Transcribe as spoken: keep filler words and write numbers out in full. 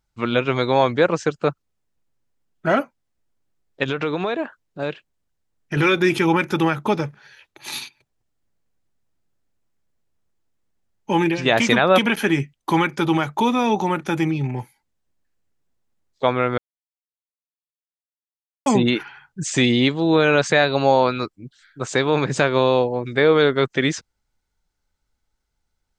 Por el otro me como en perro, ¿cierto? ¿Ah? ¿El otro cómo era? A ver. El otro tenés que comerte a tu mascota. O mira, Ya, ¿qué, si nada, qué preferís? ¿Comerte a tu mascota o comerte a ti mismo? cómprame. Oh, Sí, sí, pues bueno, o sea, como, no, no sé, pues me saco un dedo, me lo cauterizo.